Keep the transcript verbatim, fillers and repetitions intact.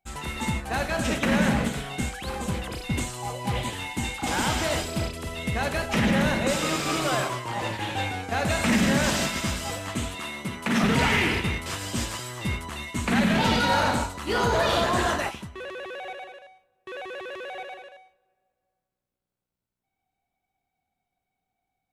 かかってきな。かかってきな。遠慮するなよ。かかってきな。かかってきな。よーい。